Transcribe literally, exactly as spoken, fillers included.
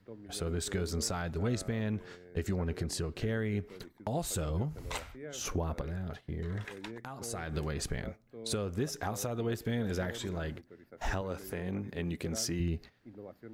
So this goes inside the waistband if you want to conceal carry. Also, swap it out here, outside the waistband. So this outside the waistband is actually like hella thin, and you can see